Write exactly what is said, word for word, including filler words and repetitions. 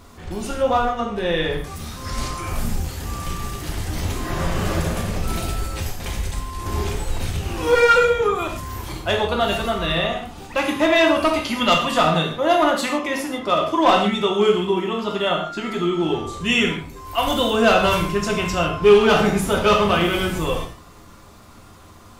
돈 쓰려고 하는 건데. 아이고 끝났네 끝났네. 딱히 패배해도 딱히 기분 나쁘지 않은, 왜냐면 난 즐겁게 했으니까. 프로 아닙니다 오해 노노 이러면서 그냥 재밌게 놀고, 님 아무도 오해 안함 괜찮 괜찮 내 오해 안 했어요 막 이러면서.